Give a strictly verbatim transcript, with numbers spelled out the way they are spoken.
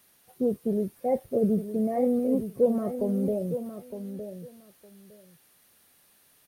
S'utilitzà originalment com a convent.